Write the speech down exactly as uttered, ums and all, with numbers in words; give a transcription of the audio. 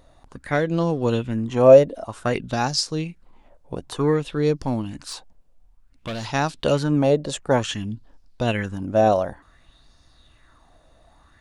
The Cardinal would have enjoyed a fight vastly with two or three opponents, but a half dozen made discretion better than valor.